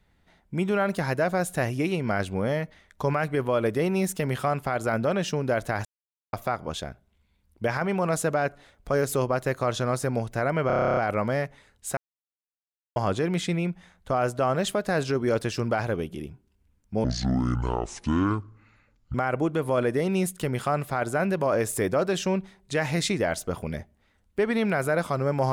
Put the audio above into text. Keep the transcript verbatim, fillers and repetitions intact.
میدونن که هدف از تهیه این مجموعه کمک به والدینی است که میخوان فرزندانشون در تحصیل موفق باشن. به همین مناسبت پای صحبت کارشناس محترم برنامه مهاجر میشینیم تا از دانش و تجربیاتشون بهره بگیریم. موضوع این هفته مربوط به والدینی است که میخوان فرزند با استعدادشون جهشی درس بخونه. ببینیم نظر خانم مهاجر